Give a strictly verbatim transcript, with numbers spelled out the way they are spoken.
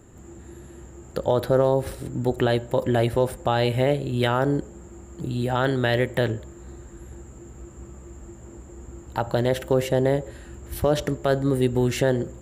तो author of book life life of पाई है यान यान मैरिटल। आपका नेक्स्ट क्वेश्चन है फर्स्ट पद्म विभूषण